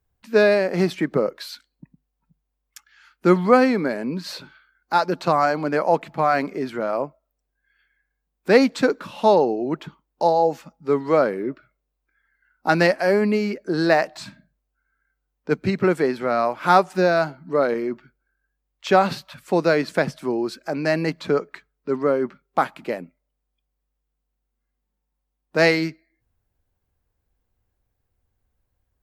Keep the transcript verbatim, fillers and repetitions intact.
the history books. The Romans, at the time when they were occupying Israel, they took hold of the robe and they only let the people of Israel have the robe just for those festivals, and then they took the robe back again. They